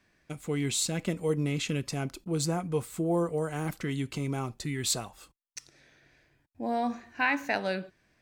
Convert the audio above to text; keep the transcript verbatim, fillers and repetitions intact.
for your second ordination attempt, was that before or after you came out to yourself? Well, hi, fellow